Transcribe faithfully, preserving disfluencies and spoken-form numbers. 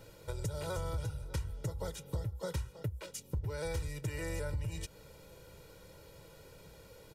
Where you day, I need you.